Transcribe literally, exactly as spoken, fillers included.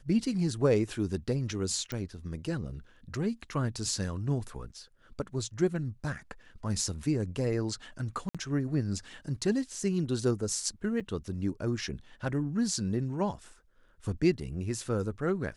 Beating his way through the dangerous Strait of Magellan, Drake tried to sail northwards, but was driven back by severe gales and contrary winds until it seemed as though the spirit of the new ocean had arisen in wrath, forbidding his further progress.